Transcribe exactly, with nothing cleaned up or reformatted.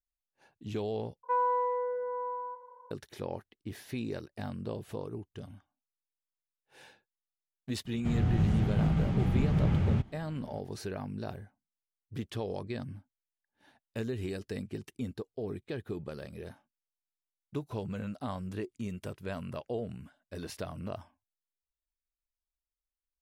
Jag helt klart i fel ända av förorten. Vi springer bredvid varandra och vet att om en av oss ramlar, blir tagen eller helt enkelt inte orkar kubba längre, då kommer den andra inte att vända om eller stanna.